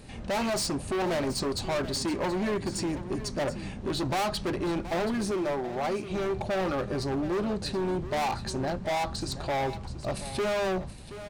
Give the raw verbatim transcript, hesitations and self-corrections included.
That has some formatting, so it's hard to see. Over here you can see it's better. There's a box, but in always in the right-hand corner is a little teeny box, and that box is called a fill